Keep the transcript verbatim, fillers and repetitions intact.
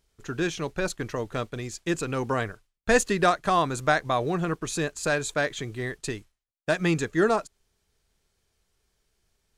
traditional pest control companies, it's a no-brainer. Pesty dot com is backed by one hundred percent satisfaction guarantee. That means if you're not